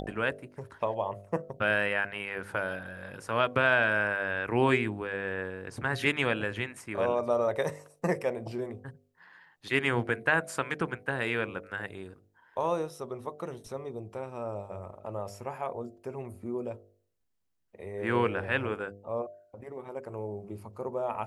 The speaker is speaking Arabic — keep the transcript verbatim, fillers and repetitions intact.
دلوقتي. طبعا. فيعني فسواء بقى روي واسمها جيني ولا جينسي اه، ولا لا لا كان- كانت جيني. جيني، وبنتها سميته بنتها ايه ولا ابنها ايه؟ اه يا اسطى، بنفكر نسمي بنتها. انا الصراحه قلت لهم فيولا. فيولا، حلو إيه. ده. اه، أمير وهالة كانوا بيفكروا بقى